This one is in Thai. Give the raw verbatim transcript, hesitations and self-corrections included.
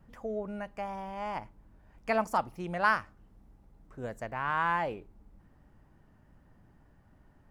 ทุนนะแกแกลองสอบอีกทีไหมล่ะเผื่อจะได้